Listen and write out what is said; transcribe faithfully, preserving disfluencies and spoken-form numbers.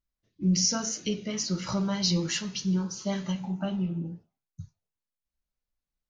Une sauce épaisse au fromage et aux champignons sert d'accompagnement.